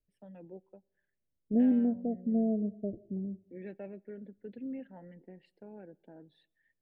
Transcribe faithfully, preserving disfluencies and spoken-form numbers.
só na boca. Não, não faço Ahm, mal, não faço mal. eu já estava pronta para dormir, realmente a esta hora, estás?